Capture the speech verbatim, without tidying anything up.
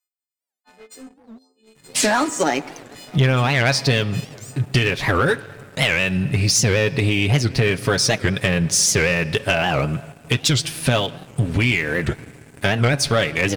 Sounds like. You know, I asked him, did it hurt? And he said, he hesitated for a second and said, um, it just felt weird. And that's right. As